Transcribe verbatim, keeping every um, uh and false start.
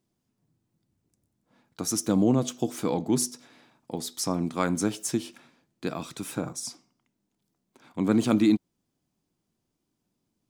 Das ist der Monatsspruch für August aus Psalm dreiundsechzig, der achte Vers. Und wenn ich an die